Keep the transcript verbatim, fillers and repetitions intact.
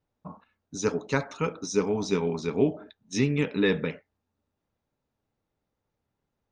zéro quatre zéro zéro zéro Digne-les-Bains